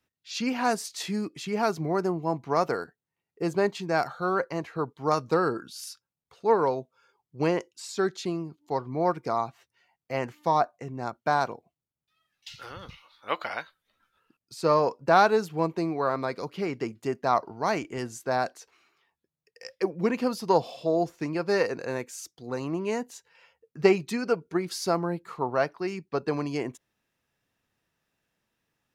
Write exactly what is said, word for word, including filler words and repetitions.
she has two, she has more than one brother. It is mentioned that her and her brothers, plural, went searching for Morgoth and fought in that battle. Oh, okay. So that is one thing where I'm like, okay, they did that right, is that when it comes to the whole thing of it and, and explaining it, they do the brief summary correctly, but then when you get into